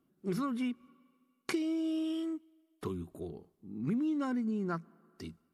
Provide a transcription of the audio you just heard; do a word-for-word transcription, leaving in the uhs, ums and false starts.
そのうちキーンというこう耳鳴りになっていっ